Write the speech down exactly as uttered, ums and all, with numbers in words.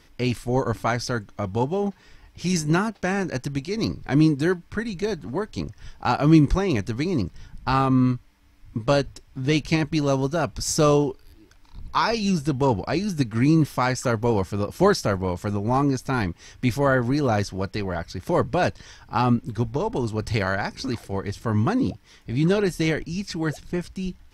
a four or five star uh, Bobo, he's not bad at the beginning. I mean, they're pretty good working. Uh, I mean, playing at the beginning. Um, but they can't be leveled up. So I used the Bobo. I used the green five star Bobo for the four star Bobo for the longest time before I realized what they were actually for. But um, Bobos, what they are actually for is for money. If you notice, they are each worth fifty